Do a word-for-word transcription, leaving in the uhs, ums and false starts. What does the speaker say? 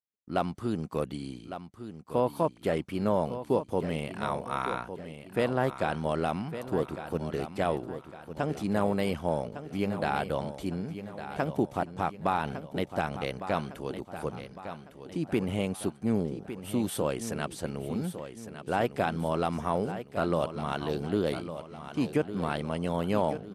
ลำพื้นก็ดีขอขอบใจพี่น้องพวกพ่อแม่อ่าวอาแฟนรายการหมอลำทั่วทุกคนเด้อเจ้าทั้งที่เนาในห้องเวียงดาดองทิ้นทั้งผู้ผัดภาคบ้านในต่างแดนกำทั่วทุกคนที่เป็นแห่งสุขยู่สู้ซอยสนับสนุนรายการหมอลำเฮาตลอดมาเลิงเลื่อยที่จดหมายมายอย่อง